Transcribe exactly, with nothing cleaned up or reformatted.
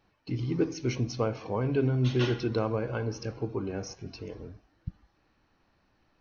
Die Liebe zwischen zwei Freundinnen bildete dabei eines der populärsten Themen.